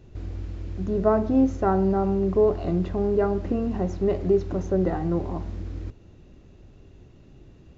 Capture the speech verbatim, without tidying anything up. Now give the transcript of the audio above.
Devagi Sanmugam and Chow Yian Ping has met this person that I know of